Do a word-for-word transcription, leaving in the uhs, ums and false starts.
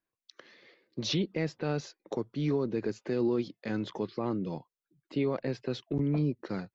Ĝi estas kopio de kasteloj en Skotlando, tio estas unika.